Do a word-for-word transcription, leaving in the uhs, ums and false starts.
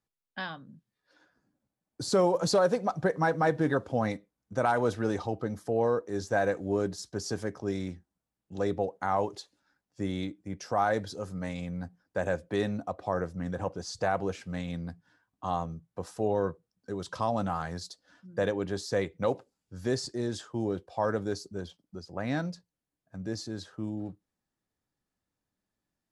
Um, so, so I think my, my, my bigger point that I was really hoping for is that it would specifically label out the, the tribes of Maine that have been a part of Maine, that helped establish Maine um, before it was colonized, mm-hmm. that it would just say, nope, this is who is part of this, this, this land, and this is who